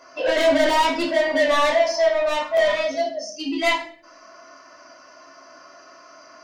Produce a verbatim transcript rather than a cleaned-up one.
I vari donati con denaro sono un'opera resa possibile